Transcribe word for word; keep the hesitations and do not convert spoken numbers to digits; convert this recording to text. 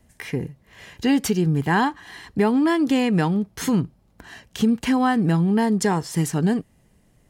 를 드립니다. 명란계의 명품 김태환 명란젓에서는